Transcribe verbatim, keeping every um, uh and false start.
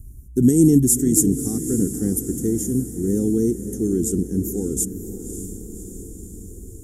The main industries in Cochrane are transportation, railway, tourism, and forestry.